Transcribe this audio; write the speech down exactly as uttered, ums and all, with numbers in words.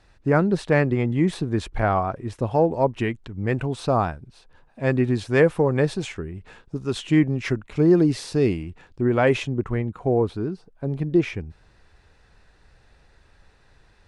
The understanding and use of this power is the whole object of mental science, and it is therefore necessary that the student should clearly see the relation between causes and conditions.